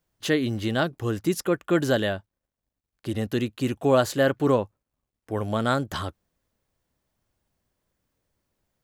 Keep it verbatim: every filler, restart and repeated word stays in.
च्या इंजिनाक भलतीच कटकट जाल्या. कितें तरी किरकोळ आसल्यार पुरो, पूण मनांत धाक.